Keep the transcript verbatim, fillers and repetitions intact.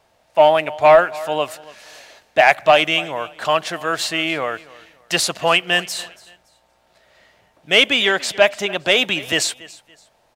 falling apart, full of backbiting or controversy or disappointment. Maybe you're expecting a baby this